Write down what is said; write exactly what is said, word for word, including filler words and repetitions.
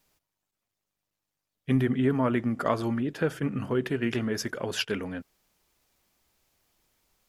In dem ehemaligen Gasometer finden heute regelmäßig Ausstellungen.